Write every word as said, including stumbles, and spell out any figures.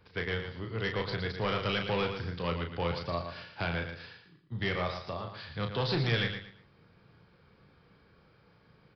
tekee rikoksen, niin voidaan tälleen poliittisin toimin poistaa hänet virastaan. Ne on tosi mielenkiintoista.